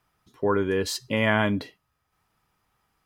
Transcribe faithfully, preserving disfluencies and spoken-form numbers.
support of this. And